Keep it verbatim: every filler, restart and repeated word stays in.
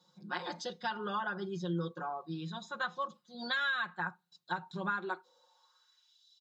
Vai a cercarlo ora, vedi se lo trovi. Sono stata fortunata a trovarla